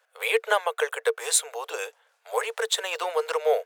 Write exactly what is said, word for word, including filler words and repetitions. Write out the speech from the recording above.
Vietnam மக்கள் கிட்ட பேசும்போது மொழி பிரச்சனை எதுவும் வந்துருமோ?